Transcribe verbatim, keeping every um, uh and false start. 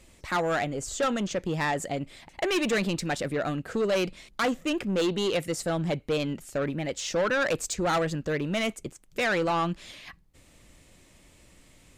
power and his showmanship he has, and, and maybe drinking too much of your own Kool-Aid. I think maybe if this film had been thirty minutes shorter, it's two hours and thirty minutes, it's very long.